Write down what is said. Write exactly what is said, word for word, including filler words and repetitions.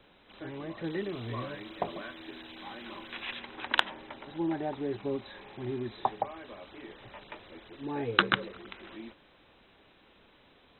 Anyway, turned into a video. That's one of my dad's race boats when he was my age.